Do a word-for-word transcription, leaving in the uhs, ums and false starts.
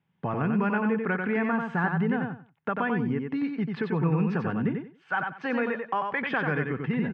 पलङ बनाउने प्रक्रियामा साथ दिन तपाई यति इच्छुक हुनुहुन्छ भन्ने साच्चै मैले अपेक्षा गरेको थिइनँ।